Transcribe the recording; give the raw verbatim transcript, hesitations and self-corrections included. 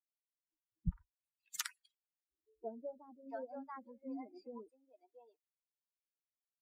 拯救大兵瑞恩是部经典的电影。